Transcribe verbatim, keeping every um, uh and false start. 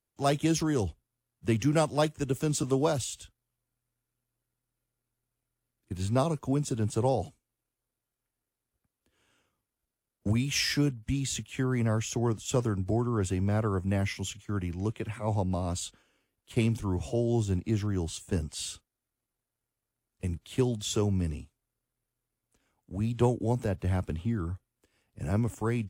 like Israel. They do not like the defense of the West. It is not a coincidence at all. We should be securing our southern border as a matter of national security. Look at how Hamas came through holes in Israel's fence and killed so many. We don't want that to happen here, and I'm afraid